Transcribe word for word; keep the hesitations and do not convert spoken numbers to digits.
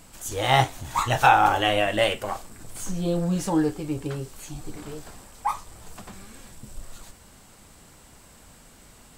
Tiens, là, là, là, pas. Tiens, oui, ils sont là, tes bébés. Tiens, tes bébés.